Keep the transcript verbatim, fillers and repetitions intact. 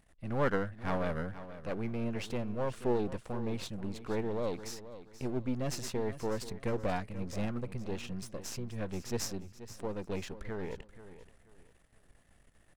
In order, however, that we may understand more fully the formation of these greater lakes, it would be necessary for us to go back and examine the conditions that seem to have existed before the glacial period.